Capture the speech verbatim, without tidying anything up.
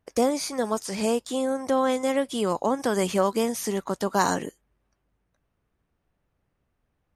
電子の持つ平均運動エネルギーを温度で表現することがある。